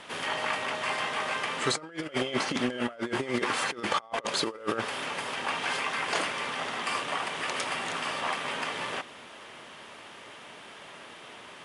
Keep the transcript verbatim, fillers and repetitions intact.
For some reason my games keep minimizing. I think it's because of pop-ups or whatever.